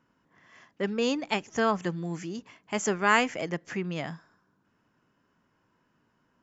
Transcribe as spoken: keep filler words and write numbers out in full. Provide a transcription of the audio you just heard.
the main actor of the movie has arrived at the premiere